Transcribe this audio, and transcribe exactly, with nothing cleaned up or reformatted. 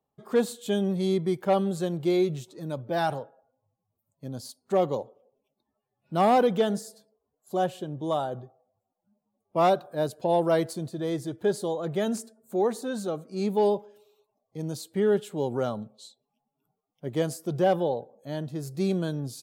Christian, he becomes engaged in a battle, in a struggle, not against flesh and blood, but, as Paul writes in today's epistle, against forces of evil in the spiritual realms, against the devil and his demons